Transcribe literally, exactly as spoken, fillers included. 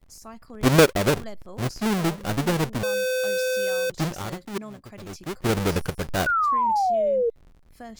தேர்ந்தெடுக்கப்பட்டார்.